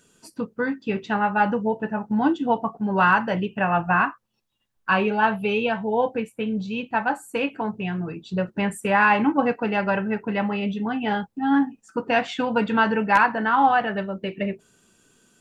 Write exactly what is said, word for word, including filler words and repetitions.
porque eu tinha lavado roupa, eu tava com um monte de roupa acumulada ali para lavar. Aí lavei a roupa, estendi, tava seca ontem à noite. Daí eu pensei, ah, eu não vou recolher agora, eu vou recolher amanhã de manhã. Ah, escutei a chuva de madrugada, na hora levantei para recolher.